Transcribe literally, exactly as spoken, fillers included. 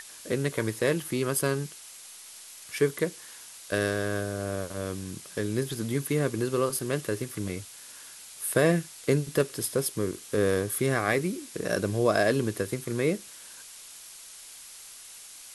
ان كمثال في مثلا شركه آه نسبه الديون فيها بالنسبه لرأس المال ثلاثين في المية، فانت بتستثمر آه فيها عادي ادم هو اقل من ثلاثين في المية.